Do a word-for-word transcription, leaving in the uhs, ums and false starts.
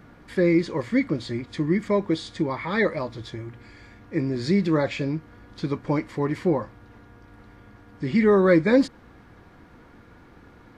phase, or frequency to refocus to a higher altitude in the Z direction to the point forty-four. The heater array then